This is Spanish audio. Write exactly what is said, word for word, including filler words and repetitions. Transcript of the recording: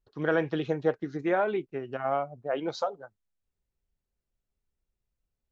acostumbre a la inteligencia artificial y que ya de ahí no salgan.